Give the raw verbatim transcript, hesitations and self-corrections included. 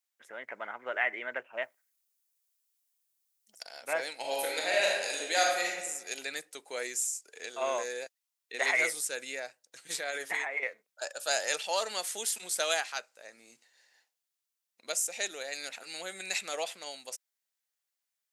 ثواني، طب انا هفضل قاعد ايه مدى الحياه؟ آه فاهم. هو في النهايه اللي بيعرف يحجز اللي نته كويس، اللي اللي جهازه سريع، مش عارف ايه، فالحوار ما فيهوش مساواه حتى يعني. بس حلو يعني، المهم ان احنا رحنا وانبسطنا.